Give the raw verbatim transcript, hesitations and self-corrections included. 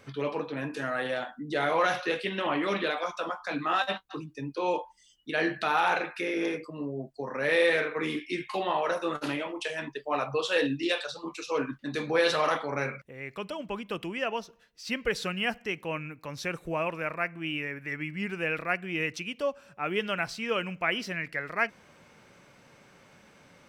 tuve la oportunidad de entrenar allá. Ya ahora estoy aquí en Nueva York, ya la cosa está más calmada, pues intento ir al parque, como correr, ir, ir como ahora donde no haya mucha gente, como a las doce del día, que hace mucho sol, entonces voy a esa hora a correr. Eh, contame un poquito tu vida, vos siempre soñaste con, con ser jugador de rugby, de, de vivir del rugby desde chiquito, habiendo nacido en un país en el que el rugby